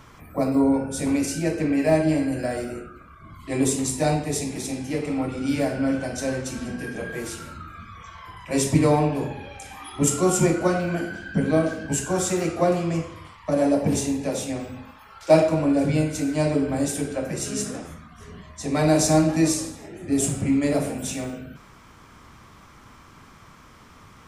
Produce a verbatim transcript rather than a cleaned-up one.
cuando se mecía temeraria en el aire, de los instantes en que sentía que moriría al no alcanzar el siguiente trapecio. Respiró hondo, buscó, su ecuánime, perdón, buscó ser ecuánime para la presentación, tal como le había enseñado el maestro trapecista, semanas antes de su primera función.